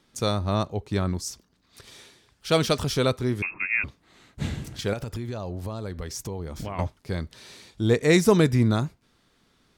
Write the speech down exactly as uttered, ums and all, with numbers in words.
צא האוקיינוס. עכשיו אני אשאל אותך שאלת טריוויה. שאלת הטריוויה האהובה עליי בהיסטוריה. וואו. כן. לאיזו מדינה